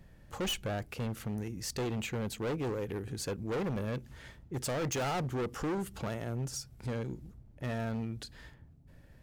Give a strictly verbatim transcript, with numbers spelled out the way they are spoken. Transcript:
pushback came from the state insurance regulator, who said, wait a minute, it's our job to approve plans, you know, and